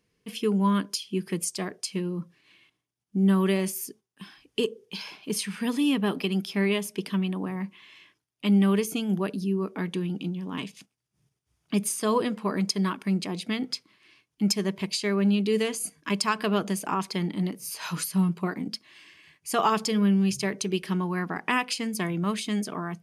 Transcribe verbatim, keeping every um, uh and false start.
If you want, you could start to notice it. It's really about getting curious, becoming aware, and noticing what you are doing in your life. It's so important to not bring judgment into the picture when you do this. I talk about this often, and it's so, so important. So often when we start to become aware of our actions, our emotions, or our